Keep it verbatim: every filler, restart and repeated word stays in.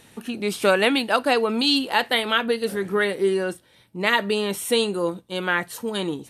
Keep this short. Let me, okay, with me, I think my biggest regret is not being single in my twenties.